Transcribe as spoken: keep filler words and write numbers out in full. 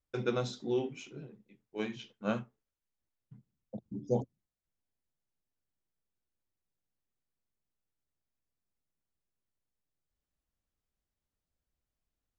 centenas de clubes e depois, não é?